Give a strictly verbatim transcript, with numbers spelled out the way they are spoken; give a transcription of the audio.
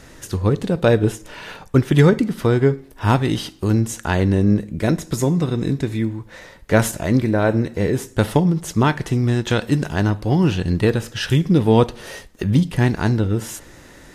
dass du heute dabei bist. Und für die heutige Folge habe ich uns einen ganz besonderen Interviewgast eingeladen. Er ist Performance Marketing Manager in einer Branche, in der das geschriebene Wort wie kein anderes